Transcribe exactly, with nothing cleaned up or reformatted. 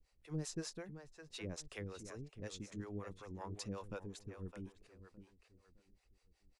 "You're my sister?" she asked carelessly, as she drew one of her long tail feathers through her beak.